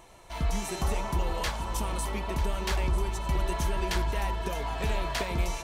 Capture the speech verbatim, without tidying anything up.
Use a dick blower, trying to speak the done language, but the drilly with that though, it ain't banging.